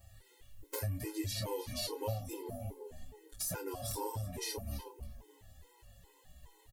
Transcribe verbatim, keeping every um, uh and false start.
بنده شاه شماییم، ثناخوان شما.